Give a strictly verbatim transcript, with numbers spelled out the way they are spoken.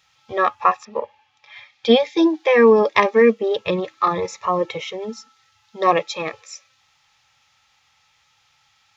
not possible. Do you think there will ever be any honest politicians? Not a chance.